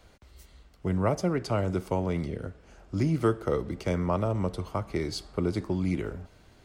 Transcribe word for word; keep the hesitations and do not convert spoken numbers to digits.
When Rata retired the following year, Lee Vercoe became Mana Motuhake's political leader.